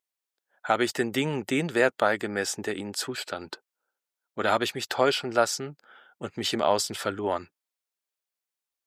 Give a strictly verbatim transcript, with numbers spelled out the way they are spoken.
Habe ich den Dingen den Wert beigemessen, der ihnen zustand? Oder habe ich mich täuschen lassen und mich im Außen verloren?